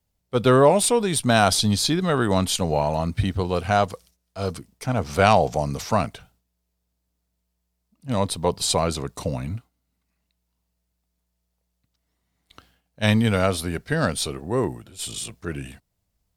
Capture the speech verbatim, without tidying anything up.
But there are also these masks, and you see them every once in a while on people that have a kind of valve on the front. You know, it's about the size of a coin. And, you know, has the appearance that, whoa, this is a pretty